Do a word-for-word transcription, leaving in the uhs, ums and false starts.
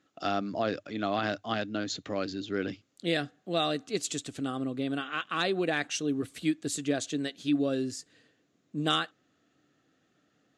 um, I you know I I had no surprises really. Yeah, well, it, it's just a phenomenal game, and I, I would actually refute the suggestion that he was not